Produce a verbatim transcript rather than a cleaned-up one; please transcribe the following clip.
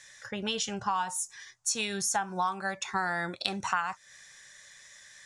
cremation costs to some longer term impact.